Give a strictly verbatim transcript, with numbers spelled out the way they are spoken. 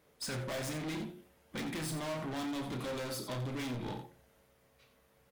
Surprisingly, pink is not one of the colors of the rainbow.